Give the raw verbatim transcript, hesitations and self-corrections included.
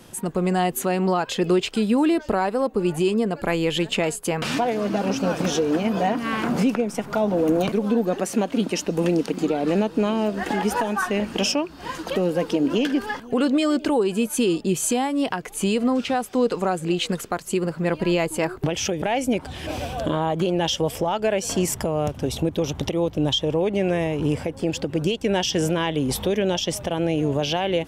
Напоминает своей младшей дочке Юле правила поведения на проезжей части. Правила дорожного движения, да? Двигаемся в колонне. Друг друга посмотрите, чтобы вы не потеряли на, на дистанции. Хорошо? Кто за кем едет. У Людмилы трое детей, и все они активно участвуют в различных спортивных мероприятиях. Большой праздник, день нашего флага российского. То есть мы тоже патриоты нашей Родины и хотим, чтобы дети наши знали историю нашей страны и уважали